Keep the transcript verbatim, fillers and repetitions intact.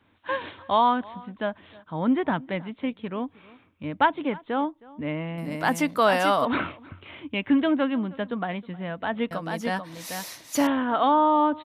어, 진짜 아, 언제 다 빼지? 칠 킬로그램? 예, 빠지겠죠? 네, 네 빠질 거예요. 빠질 예, 긍정적인 문자 좀 많이 주세요. 빠질 겁니다. 빠질 겁니다. 자, 어,